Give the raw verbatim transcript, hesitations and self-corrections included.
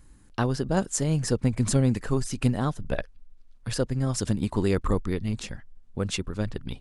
I was about saying something concerning the Kosekin alphabet, or something else of an equally appropriate nature, when she prevented me.